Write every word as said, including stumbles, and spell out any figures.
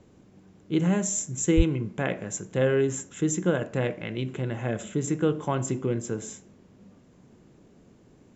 it has the same impact as a terrorist physical attack and it can have physical consequences